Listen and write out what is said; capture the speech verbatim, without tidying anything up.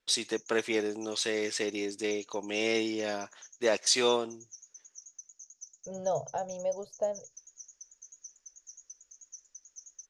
Si te prefieres, no sé, series de comedia, de acción. No, a mí me gustan